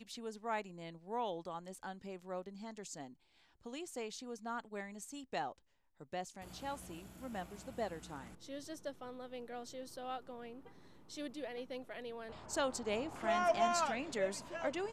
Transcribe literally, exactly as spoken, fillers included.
she was riding in rolled on this unpaved road in Henderson. Police say she was not wearing a seatbelt. Her best friend Chelsea remembers the better time. She was just a fun-loving girl. She was so outgoing. She would do anything for anyone. So today, friends and strangers are doing